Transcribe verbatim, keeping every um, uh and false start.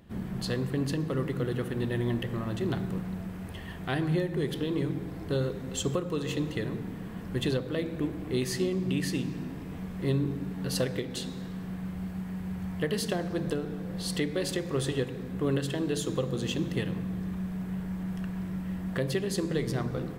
Saint Vincent Pallotti College of Engineering and Technology, Nagpur. I am here to explain you the superposition theorem, which is applied to A C and D C in circuits. Let us start with the step-by-step procedure to understand this superposition theorem. Consider a simple example.